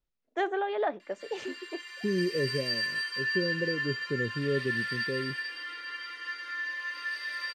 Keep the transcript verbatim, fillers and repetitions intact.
Desde lo biológico, sí. Sí, o sea, ese hombre desconocido desde mi punto de vista.